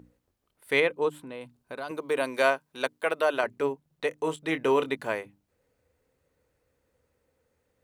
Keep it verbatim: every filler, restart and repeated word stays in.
ਫੇਰ ਉਸ ਨੇ ਰੰਗ-ਬਿਰੰਗਾ ਲੱਕੜ ਦਾ ਲਾਟੂ ਤੇ ਉਸ ਦੀ ਡੋਰ ਦਿਖਾਏ.